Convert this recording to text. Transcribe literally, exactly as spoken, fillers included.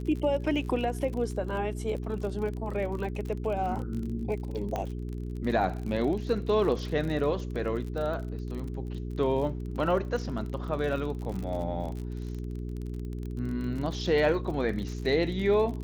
tipo de películas te gustan? A ver si de pronto se me ocurre una que te pueda recomendar. Mira, me gustan todos los géneros, pero ahorita estoy un poquito... Bueno, ahorita se me antoja ver algo como... Mmm, no sé, algo como de misterio,